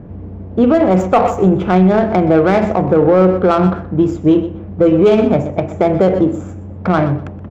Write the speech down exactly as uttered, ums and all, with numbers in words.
Even as stocks in China and the rest of the world plunged this week, the yuan has extended its climb.